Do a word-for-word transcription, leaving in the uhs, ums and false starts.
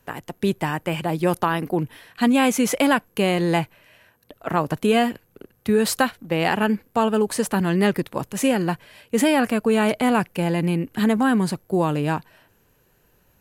että pitää tehdä jotain, kun hän jäi siis eläkkeelle rautatietyöstä, V R:n palveluksesta. Hän oli neljäkymmentä vuotta siellä ja sen jälkeen, kun jäi eläkkeelle, niin hänen vaimonsa kuoli ja